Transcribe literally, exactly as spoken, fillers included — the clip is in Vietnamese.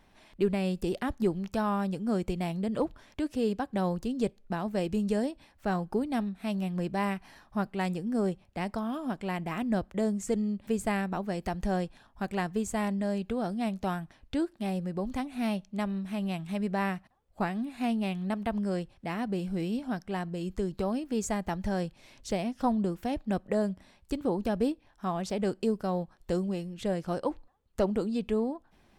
Điều này chỉ áp dụng cho những người tị nạn đến Úc trước khi bắt đầu chiến dịch bảo vệ biên giới vào cuối năm hai không một ba, hoặc là những người đã có hoặc là đã nộp đơn xin visa bảo vệ tạm thời hoặc là visa nơi trú ở an toàn trước ngày mười bốn tháng hai năm hai không hai ba. Khoảng hai nghìn năm trăm người đã bị hủy hoặc là bị từ chối visa tạm thời sẽ không được phép nộp đơn. Chính phủ cho biết họ sẽ được yêu cầu tự nguyện rời khỏi Úc. Tổng trưởng di trú